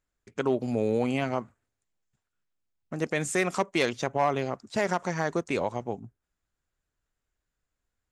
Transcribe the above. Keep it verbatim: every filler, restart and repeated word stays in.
กระดูกหมูอย่างเงี้ยครับมันจะเป็นเส้นข้าวเปียกเฉพาะเลยครับใช่ครับคล้ายๆก๋วยเตี๋ยวครับผม